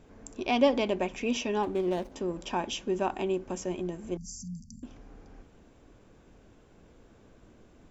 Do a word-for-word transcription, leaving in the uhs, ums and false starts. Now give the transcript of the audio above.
He added that the battery should not be left to charge without any person in the vicinity.